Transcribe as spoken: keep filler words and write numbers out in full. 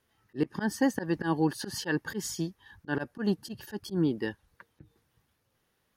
Les princesses avaient un rôle social précis dans la politique fatimide.